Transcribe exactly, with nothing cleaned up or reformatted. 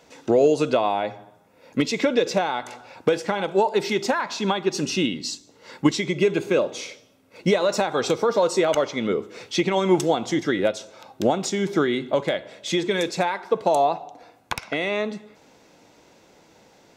rolls a die. I mean, she could attack, but it's kind of, well, if she attacks, she might get some cheese, which she could give to Filch. Yeah, let's have her. So first of all, let's see how far she can move. She can only move one, two, three. That's one, two, three. Okay, she's going to attack the paw, and